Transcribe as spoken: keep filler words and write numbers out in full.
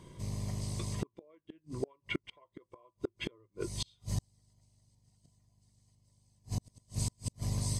The boy didn't want to talk about the pyramids.